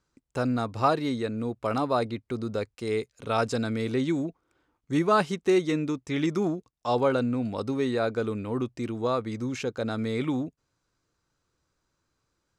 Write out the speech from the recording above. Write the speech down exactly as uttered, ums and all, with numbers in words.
ತನ್ನ ಭಾರ್ಯೆಯನ್ನು ಪಣವಾಗಿಟ್ಟುದುದಕ್ಕೆ ರಾಜನ ಮೇಲೆಯೂ ವಿವಾಹಿತೆ ಎಂದು ತಿಳಿದೂ ಅವಳನ್ನು ಮದುವೆಯಾಗಲು ನೋಡುತ್ತಿರುವ ವಿದೂಷಕನ ಮೇಲೂ